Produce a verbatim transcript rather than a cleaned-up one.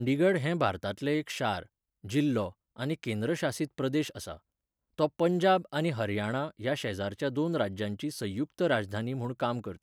चंडीगढ हें भारतांतलें एक शार, जिल्लो आनी केंद्रशासीत प्रदेश आसा. तो पंजाब आनी हरियाणा ह्या शेजरच्या दोन राज्यांची संयुक्त राजधानी म्हूण काम करता.